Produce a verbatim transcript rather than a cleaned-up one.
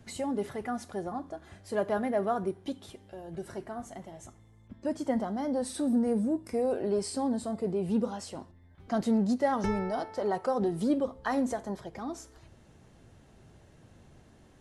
des fréquences présentes, cela permet d'avoir des pics de fréquences intéressants. Petit intermède, souvenez-vous que les sons ne sont que des vibrations. Quand une guitare joue une note, la corde vibre à une certaine fréquence.